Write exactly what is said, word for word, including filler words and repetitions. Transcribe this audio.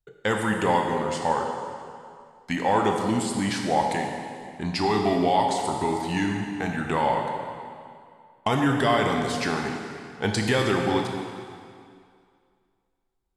every dog owner's heart. The art of loose leash walking, enjoyable walks for both you and your dog. I'm your guide on this journey, and together we'll